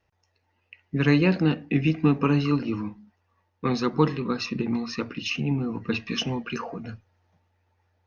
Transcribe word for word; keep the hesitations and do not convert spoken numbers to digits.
Вероятно, вид мой поразил его; он заботливо осведомился о причине моего поспешного прихода.